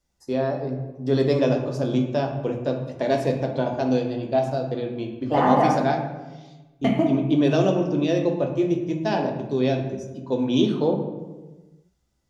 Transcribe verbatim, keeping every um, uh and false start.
Sí, ah, eh, yo le tenga las cosas listas por esta, esta gracia de estar trabajando desde mi casa, tener mi, mi home office Claro. acá, y, y, y me da una oportunidad de compartir distintas a las que tuve antes. Y con mi hijo